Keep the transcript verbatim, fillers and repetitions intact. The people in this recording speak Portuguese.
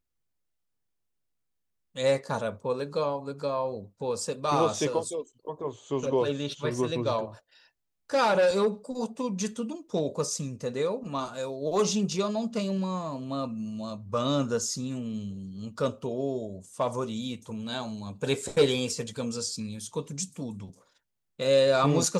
É, cara, pô, legal, legal. Pô, você, E bah, você, qual que é, os- qual que é os seus sua gostos, playlist vai seus ser gostos legal. musicais? Cara, eu curto de tudo um pouco, assim, entendeu? Uma, eu- hoje em dia eu não tenho uma, uma, uma banda, assim, um, um cantor favorito, né? Uma preferência, digamos assim. Eu escuto de tudo. É, a Sim, música